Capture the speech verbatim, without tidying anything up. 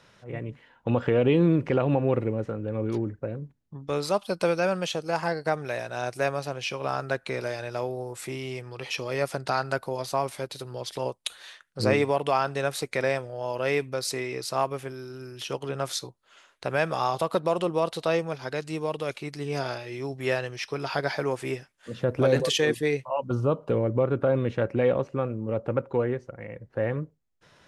يعني هما خيارين كلاهما مر مثلا زي ما بيقولوا، فاهم؟ بالظبط، انت دايما مش هتلاقي حاجة كاملة. يعني هتلاقي مثلا الشغل عندك يعني لو في مريح شوية، فانت عندك هو صعب في حتة المواصلات. زي مم. برضو عندي نفس الكلام، هو قريب بس صعب في الشغل نفسه. تمام. اعتقد برضو البارت تايم والحاجات دي برضو اكيد ليها عيوب، يعني مش كل حاجة حلوة فيها. مش هتلاقي ولا انت برضه. شايف ايه؟ اه بالظبط، هو البارت تايم مش هتلاقي اصلا مرتبات كويسه يعني، فاهم؟